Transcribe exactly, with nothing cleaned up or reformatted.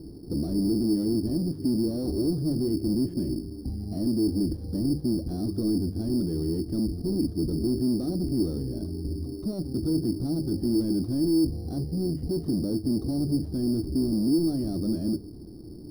The main living areas and the studio all have air conditioning, and there's an expansive outdoor entertainment area complete with a built-in barbecue area. Plus, the perfect partner to your entertaining, a huge kitchen boasting quality stainless steel Miele oven and